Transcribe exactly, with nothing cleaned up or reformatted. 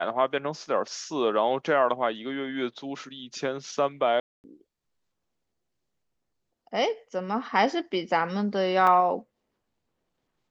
的话变成四点四，然后这样的话一个月月租是一千三百。哎，怎么还是比咱们的要